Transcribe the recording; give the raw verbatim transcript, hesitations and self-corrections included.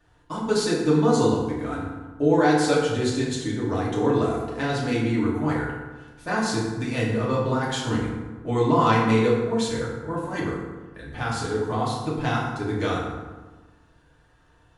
opposite the muzzle of the gun, or at such distance to the right or left as may be required. Fasten the end of a black string or line made of horsehair or fiber and pass it across the path to the gun.